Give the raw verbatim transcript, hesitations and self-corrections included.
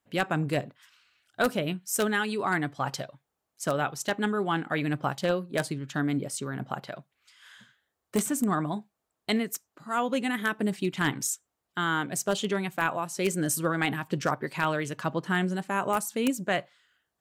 Yep, I'm good. Okay, so now you are in a plateau. So that was step number one. Are you in a plateau? Yes, we've determined, yes, you are in a plateau. This is normal, and it's probably going to happen a few times, um, especially during a fat loss phase. And this is where we might have to drop your calories a couple times in a fat loss phase, but